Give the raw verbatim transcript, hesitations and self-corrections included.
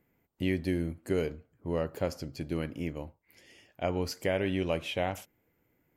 You do good, who are accustomed to doing evil. I will scatter you like chaff.